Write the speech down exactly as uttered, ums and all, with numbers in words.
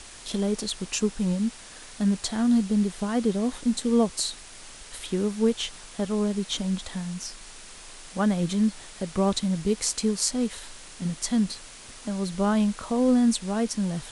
Chelators were trooping in, and the town had been divided off into lots, a few of which had already changed hands. One agent had brought in a big steel safe and a tent, and was buying coal lands right and left.